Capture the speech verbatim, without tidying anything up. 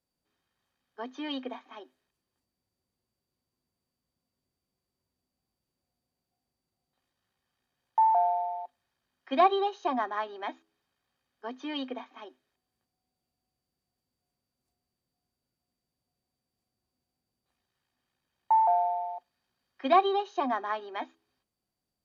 ご注意ください。下り列車が参ります。ご注意ください。下り列車が参ります。